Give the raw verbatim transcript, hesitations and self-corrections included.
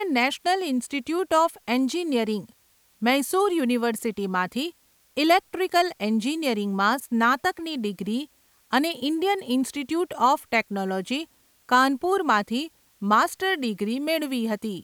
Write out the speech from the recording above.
National institute of engineering, Mysore યુનિવર્સિટીમાંથી electrical એન્જિનિયરિંગમાં સ્નાતકની degree અને Indian institute of technology, કાનપુરમાંથી master degree મેળવી હતી.